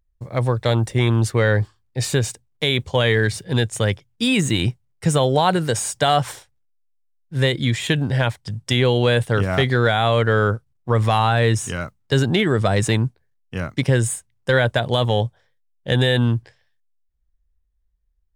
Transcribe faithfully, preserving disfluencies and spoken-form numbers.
I've worked on teams where it's just A players and it's like easy because a lot of the stuff that you shouldn't have to deal with or yeah. figure out or revise yeah. doesn't need revising yeah. because they're at that level. And then